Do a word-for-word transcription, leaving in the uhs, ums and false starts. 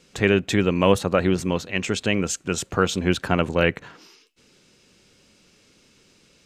gravitated to the most. I thought he was the most interesting. This this person who's kind of like